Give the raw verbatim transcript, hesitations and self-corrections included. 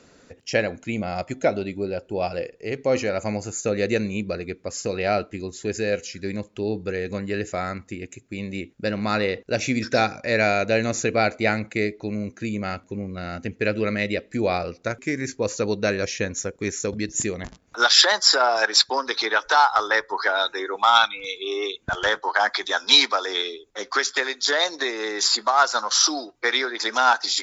c'era un clima più caldo di quello attuale. E poi c'è la famosa storia di Annibale che passò le Alpi col suo esercito in ottobre con gli elefanti, e che quindi bene o male la civiltà era dalle nostre parti anche con un clima, con una temperatura media più alta. Che risposta può dare la scienza a questa obiezione? La scienza risponde che in realtà all'epoca dei Romani e all'epoca anche di Annibale, e queste leggende si basano su periodi climatici